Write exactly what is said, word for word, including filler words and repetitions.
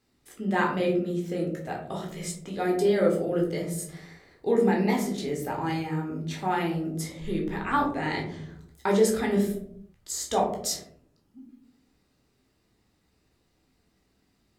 that made me think that, oh, this the idea of all of this, all of my messages that I am trying to put out there, I just kind of stopped